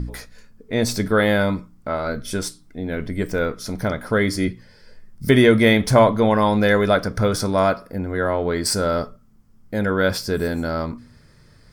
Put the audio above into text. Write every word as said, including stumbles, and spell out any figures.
Instagram, uh, just, you know, to get the, some kind of crazy video game talk going on there. We like to post a lot, and we are always uh, interested in um,